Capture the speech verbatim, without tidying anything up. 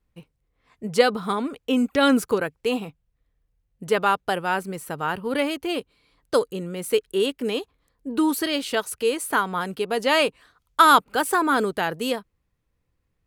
جب ہم انٹرنز کو رکھتے ہیں۔ جب آپ پرواز میں سوار ہو رہے تھے تو ان میں سے ایک نے دوسرے شخص کے سامان کے بجائے آپ کا سامان اتار دیا۔